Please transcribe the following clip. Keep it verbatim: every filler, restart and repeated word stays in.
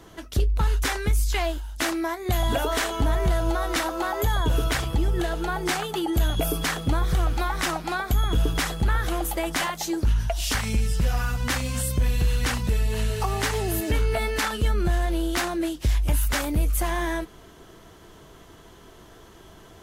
I keep on demonstrating my love, love, my love, my love, my love. You love my lady lumps, my hump, my hump, my hump, my humps, they got you. She's got me spending, oh, spending all your money on me and spending time.